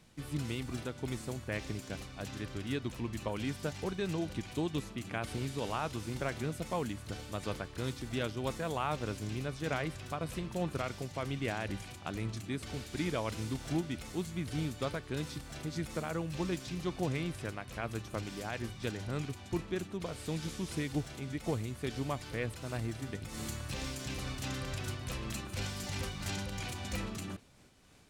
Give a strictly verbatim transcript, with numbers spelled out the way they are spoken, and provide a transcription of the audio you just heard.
e membros da comissão técnica. A diretoria do Clube Paulista ordenou que todos ficassem isolados em Bragança Paulista, mas o atacante viajou até Lavras, em Minas Gerais, para se encontrar com familiares. Além de descumprir a ordem do clube, os vizinhos do atacante registraram um boletim de ocorrência na casa de familiares de Alejandro por perturbação de sossego em decorrência de uma festa na residência.